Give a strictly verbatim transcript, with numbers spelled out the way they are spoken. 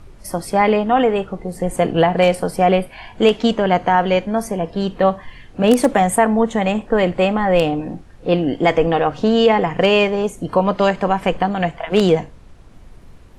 sociales, no le dejo que use las redes sociales, le quito la tablet, no se la quito. Me hizo pensar mucho en esto del tema de el, la tecnología, las redes y cómo todo esto va afectando nuestra vida.